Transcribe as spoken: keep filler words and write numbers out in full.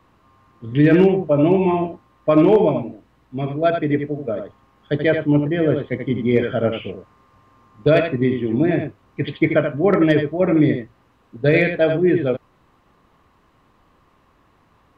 взглянув по-новому, по-новому, могла перепугать, хотя смотрелась как идея хорошо. Дать резюме и в стихотворной форме, да это вызов.